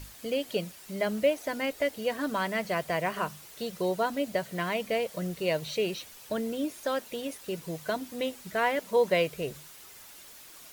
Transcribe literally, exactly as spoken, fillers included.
लेकिन लंबे समय तक यह माना जाता रहा कि गोवा में दफनाए गए उनके अवशेष उन्नीस सौ तीस के भूकंप में गायब हो गए थे।